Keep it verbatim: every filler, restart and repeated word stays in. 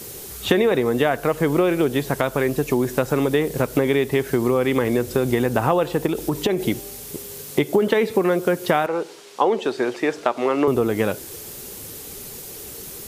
शनिवारी म्हणजे अठरा फेब्रुवारी रोजी सकाळपर्यंतच्या चोवीस तासांमध्ये रत्नागिरी येथे फेब्रुवारी महिन्याचं गेल्या दहा वर्षातील उच्चांकी एकोणचाळीस पूर्णांक चार अंश सेल्सिअस तापमान नोंदवलं गेलं.